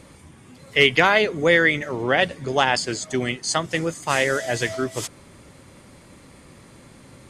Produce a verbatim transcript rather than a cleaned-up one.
A guy wearing red glasses doing something with fire as a group of